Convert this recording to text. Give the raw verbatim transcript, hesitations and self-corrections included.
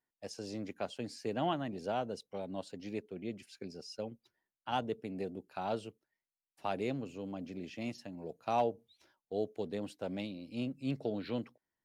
Essas indicações serão analisadas pela nossa diretoria de fiscalização, a depender do caso. Faremos uma diligência em local, ou podemos também, em, em conjunto